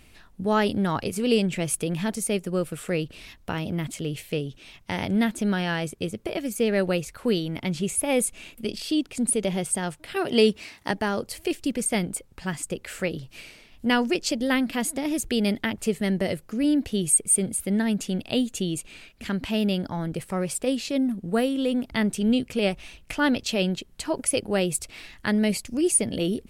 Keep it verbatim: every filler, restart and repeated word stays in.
Why not? It's really interesting. How to Save the World for Free by Natalie Fee. Uh, Nat, in my eyes, is a bit of a zero-waste queen, and she says that she'd consider herself currently about fifty percent plastic-free. Now, Richard Lancaster has been an active member of Greenpeace since the nineteen eighties, campaigning on deforestation, whaling, anti-nuclear, climate change, toxic waste, and most recently